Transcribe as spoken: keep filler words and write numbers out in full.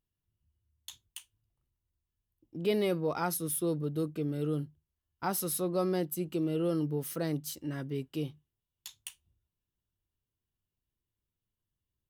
Gịnị bụ asụsụ obodo Cameroon? Asụsụ gọọmentị Cameroon bụ French na Bekee.